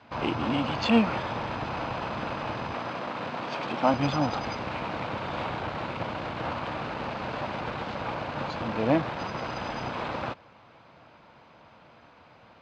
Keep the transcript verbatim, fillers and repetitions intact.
eighty-two. sixty-five years old. That's going to be them.